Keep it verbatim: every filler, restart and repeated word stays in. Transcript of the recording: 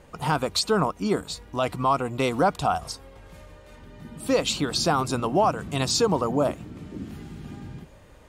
have external ears, like modern-day reptiles. Fish hear sounds in the water in a similar way.